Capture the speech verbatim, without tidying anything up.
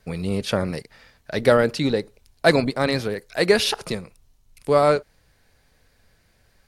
when nature and like I guarantee you like I gonna be honest, like I get shot, you know. Well